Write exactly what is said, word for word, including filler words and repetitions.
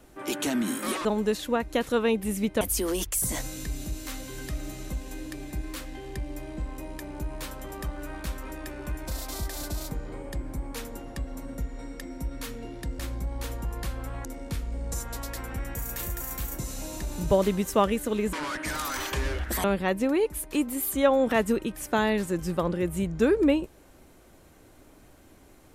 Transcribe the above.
et Camille. Zone de choix quatre-vingt-dix-huit ans. Radio X. Bon début de soirée sur les... Un Radio X, édition Radio X-Files du vendredi deux mai.